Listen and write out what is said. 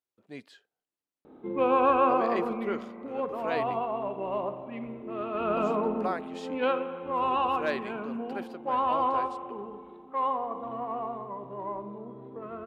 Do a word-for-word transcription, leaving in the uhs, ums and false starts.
niet. Dan weer even terug naar de bevrijding. Als ik de plaatjes zie van de bevrijding, dan treft het mij altijd